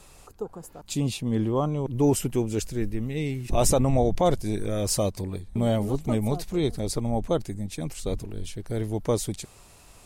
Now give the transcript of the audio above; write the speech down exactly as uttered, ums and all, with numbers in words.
Cât o costat? cinci milioane două sute optzeci și trei de mii. Asta numai o parte a satului. Noi am avut mai multe proiecte, asta numai o parte din centrul satului, și care vă pasă.